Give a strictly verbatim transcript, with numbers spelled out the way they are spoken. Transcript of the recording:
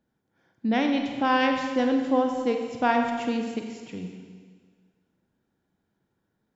nine eight five, seven four six, five three six three.